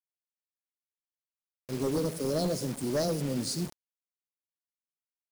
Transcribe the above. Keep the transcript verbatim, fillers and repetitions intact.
el gobierno federal, las entidades, municipios,